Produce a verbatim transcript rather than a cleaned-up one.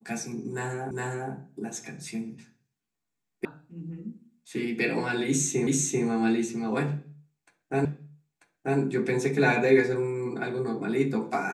casi nada, nada las canciones. Uh-huh. Sí, pero malísima, malísima, malísima. Bueno, yo pensé que la verdad iba a ser un, algo normalito. Pa,